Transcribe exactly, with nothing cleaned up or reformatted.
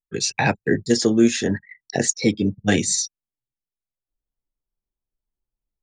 after dissolution has taken place.